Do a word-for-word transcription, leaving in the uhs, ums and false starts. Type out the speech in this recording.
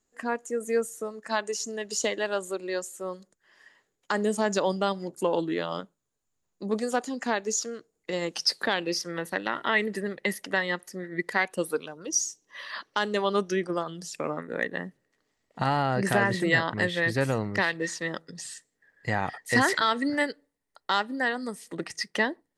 kart yazıyorsun, kardeşinle bir şeyler hazırlıyorsun. Anne sadece ondan mutlu oluyor. Bugün zaten kardeşim, e, küçük kardeşim mesela aynı bizim eskiden yaptığım gibi bir kart hazırlamış. Annem ona duygulanmış falan böyle. Aa, Güzeldi kardeşim ya, yapmış. Güzel evet. olmuş. Kardeşim yapmış. Ya Sen eski abinle abinle aran nasıldı küçükken?